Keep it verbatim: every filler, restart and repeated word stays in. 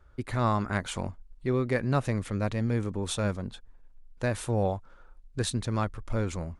Be calm, Axel. You will get nothing from that immovable servant. Therefore, listen to my proposal.